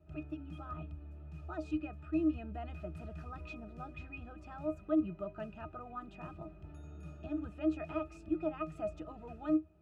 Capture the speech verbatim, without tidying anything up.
everything you buy. Plus, you get premium benefits at a collection of luxury hotels when you book on Capital One Travel. And with Venture X, you get access to over one